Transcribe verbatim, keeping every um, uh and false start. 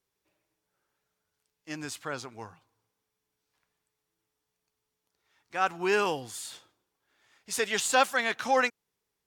in this present world. God wills. He said, you're suffering according